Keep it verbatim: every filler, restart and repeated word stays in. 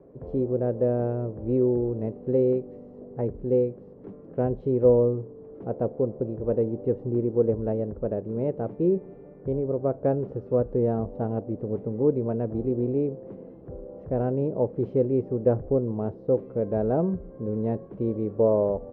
Ichi pun ada, View, Netflix, iFlix, Crunchyroll, ataupun pergi kepada YouTube sendiri boleh melayan kepada anime. Tapi ini merupakan sesuatu yang sangat ditunggu-tunggu, di mana Bilibili sekarang ni officially sudah pun masuk ke dalam dunia T V Box.